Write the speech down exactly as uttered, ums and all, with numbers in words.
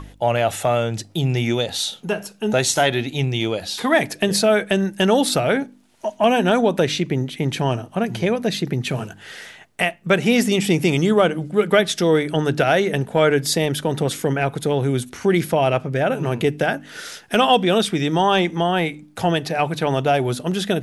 on our phones in the U S. That's and they stated in the U S. Correct. And yeah. so and, and also, I don't know what they ship in, in China. I don't care what they ship in China. Uh, but here's the interesting thing, and you wrote a great story on the day and quoted Sam Skontos from Alcatel, who was pretty fired up about it, and I get that. And I'll be honest with you, my my comment to Alcatel on the day was, I'm just going to